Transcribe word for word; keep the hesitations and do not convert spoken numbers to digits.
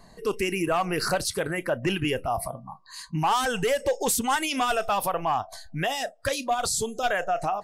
तो तेरी राह में खर्च करने का दिल भी अता फरमा, माल दे तो उस्मानी माल अता फरमा। मैं कई बार सुनता रहता था